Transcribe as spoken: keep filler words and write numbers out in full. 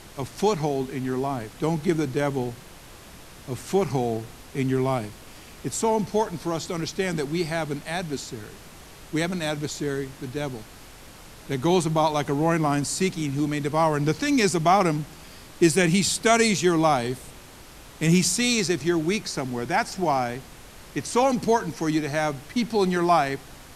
a foothold in your life. Don't give the devil a foothold in your life. It's so important for us to understand that we have an adversary. We have an adversary, the devil, that goes about like a roaring lion seeking who may devour. And the thing is about him is that he studies your life and he sees if you're weak somewhere. That's why it's so important for you to have people in your life